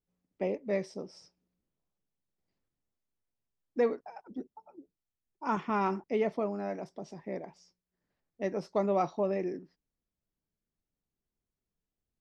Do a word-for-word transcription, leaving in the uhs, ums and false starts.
Be- besos. De- ajá, ella fue una de las pasajeras. Entonces, cuando bajó del,